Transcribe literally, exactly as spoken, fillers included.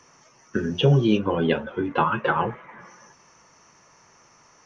唔鍾意外人去打攪